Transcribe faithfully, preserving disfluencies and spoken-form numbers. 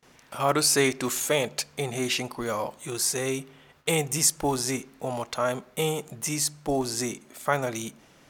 How to say to faint in Haitian Creole? You say indisposé. One more time, indisposé. Finally,